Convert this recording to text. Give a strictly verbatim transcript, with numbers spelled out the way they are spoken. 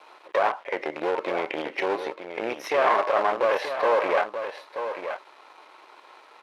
e degli ordini religiosi iniziarono a tramandare storia